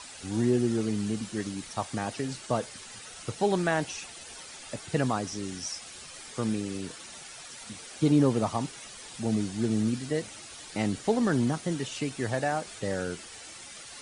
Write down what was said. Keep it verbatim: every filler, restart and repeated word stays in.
really, really nitty-gritty, tough matches, but the Fulham match epitomizes, for me, getting over the hump when we really needed it. And Fulham are nothing to shake your head at. They're